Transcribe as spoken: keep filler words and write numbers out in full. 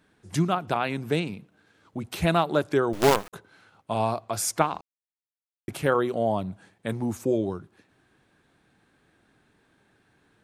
do not die in vain. We cannot let their work uh, stop to carry on and move forward.